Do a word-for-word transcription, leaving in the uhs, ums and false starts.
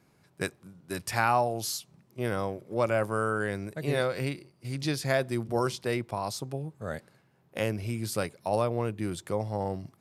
that the towels, you know, whatever. And, okay. you know, he, he just had the worst day possible. Right. And he's like, all I want to do is go home,